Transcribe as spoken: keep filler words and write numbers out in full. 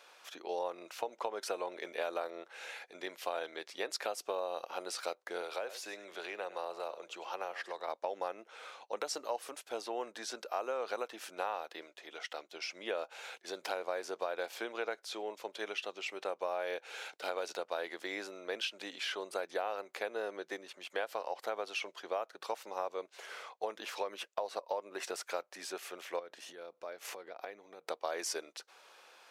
auf die Ohren vom Comic-Salon in Erlangen. In dem Fall mit Jens Kasper, Hannes Radke, Ralf Singh, Verena Maser und Johanna Schlogger-Baumann. Und das sind auch fünf Personen, die sind alle relativ nah dem Telestammtisch mir. Die sind teilweise bei der Filmredaktion vom Telestammtisch mit dabei, teilweise dabei gewesen. Menschen, die ich schon seit Jahren kenne, mit denen ich mich mehrfach auch teilweise schon privat getroffen habe. Und ich freue mich außerordentlich, dass gerade diese fünf Leute hier bei Folge hundert dabei sind.